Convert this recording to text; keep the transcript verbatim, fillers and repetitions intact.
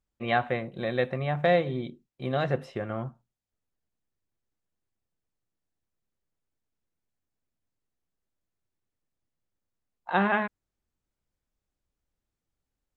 Tenía fe, le, le tenía fe y, y no decepcionó. Ah,